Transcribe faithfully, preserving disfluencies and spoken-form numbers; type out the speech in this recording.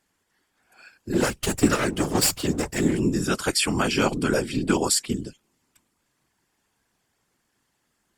La cathédrale de Roskilde est l'une des attractions majeures de la ville de Roskilde.